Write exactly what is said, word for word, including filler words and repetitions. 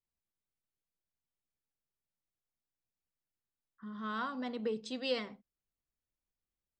हाँ हाँ, मैंने बेची भी है।